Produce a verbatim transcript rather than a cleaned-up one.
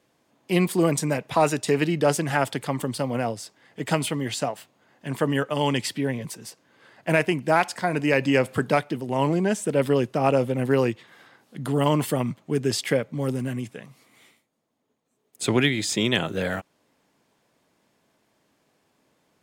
influence and that positivity doesn't have to come from someone else. It comes from yourself and from your own experiences. And I think that's kind of the idea of productive loneliness that I've really thought of and I've really grown from with this trip more than anything. So what have you seen out there?